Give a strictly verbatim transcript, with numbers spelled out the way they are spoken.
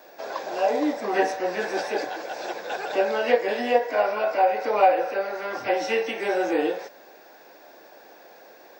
नाही थोडेच म्हणजे पण माझ्या घरी एक कार्यक्रम आहे त्याला जर पैशाची गरज आहे